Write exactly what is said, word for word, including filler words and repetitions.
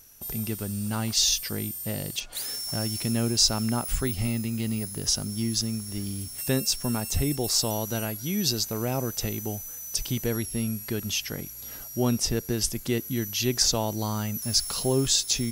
and give a nice straight edge. Uh, you can notice I'm not freehanding any of this. I'm using the fence for my table saw that I use as the router table to keep everything good and straight. One tip is to get your jigsaw line as close to